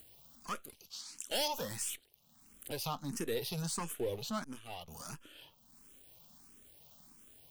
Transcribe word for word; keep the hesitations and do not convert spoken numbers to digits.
All this is happening today. It's in the software, it's not in the hardware.